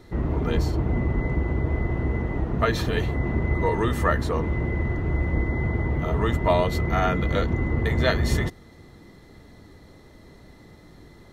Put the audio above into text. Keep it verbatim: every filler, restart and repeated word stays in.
on this. Basically, I've got roof racks on, uh, roof bars, and at exactly six